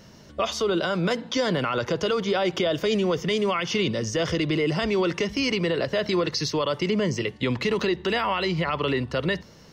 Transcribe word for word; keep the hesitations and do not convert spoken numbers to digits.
احصل الآن مجانا على كتالوج آيكيا ألفين واثنين وعشرين الزاخر بالإلهام والكثير من الأثاث والإكسسوارات لمنزلك. يمكنك الاطلاع عليه عبر الإنترنت